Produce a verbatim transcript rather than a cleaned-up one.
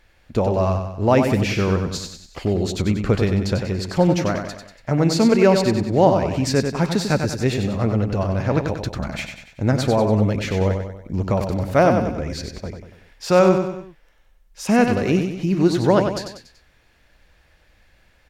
dollars life insurance clause to be put into his contract. And when somebody asked him why, he said, I just had this vision that I'm going to die in a helicopter crash. And that's why I want to make sure I look after my family, basically. So, sadly, he was right.